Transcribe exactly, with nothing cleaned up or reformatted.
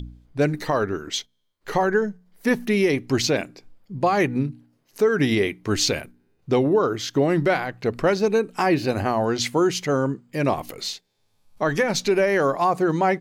than Carter's. Carter, fifty-eight percent. Biden, thirty-eight percent. The worst going back to President Eisenhower's first term in office. Our guests today are author Mike